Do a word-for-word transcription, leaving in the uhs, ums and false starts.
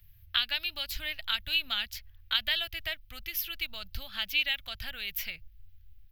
আগামী বছরের আটই মার্চ আদালতে তার প্রতিশ্রুতিবদ্ধ হাজিরার কথা রয়েছে।